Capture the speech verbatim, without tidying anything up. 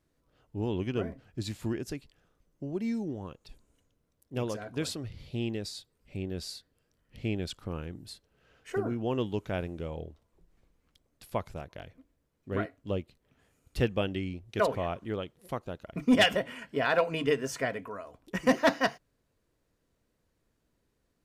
Whoa, look at right. him. Is he for real? It's like, what do you want? Now, exactly. look, there's some heinous, heinous, heinous crimes sure. that we want to look at and go, fuck that guy. Right? right. Like, Ted Bundy gets oh, caught. Yeah. You're like, fuck that guy. yeah, yeah, I don't need this guy to grow.